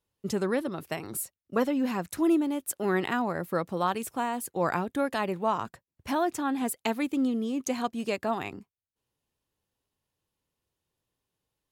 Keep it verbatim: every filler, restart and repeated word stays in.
into the rhythm of things. Whether you have twenty minutes or an hour for a Pilates class or outdoor guided walk, Peloton has everything you need to help you get going.